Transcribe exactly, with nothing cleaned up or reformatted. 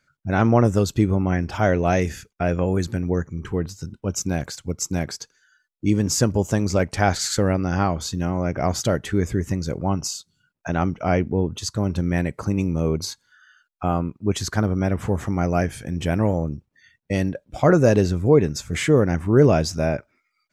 And I'm one of those people my entire life. I've always been working towards the, what's next, what's next. Even simple things like tasks around the house, you know, like I'll start two or three things at once, and I'm, I will just go into manic cleaning modes, um, which is kind of a metaphor for my life in general. And, and part of that is avoidance for sure. And I've realized that,